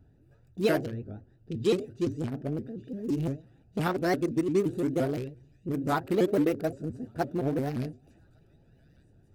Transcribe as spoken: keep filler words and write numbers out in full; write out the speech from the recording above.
किया जाएगा। तो ये चीज यहाँ पर निकल के आई है। यहाँ बताया कि दिल्ली विश्वविद्यालय में दाखिले को लेकर संशय खत्म हो गया है।